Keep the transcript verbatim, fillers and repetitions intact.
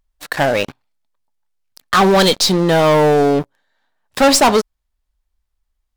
of curry. I wanted to know, first I was